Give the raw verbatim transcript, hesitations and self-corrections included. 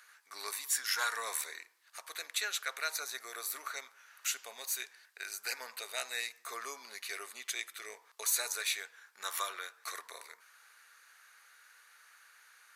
głowicy żarowej, a potem ciężka praca z jego rozruchem przy pomocy zdemontowanej kolumny kierowniczej, którą osadza się na wale korbowym.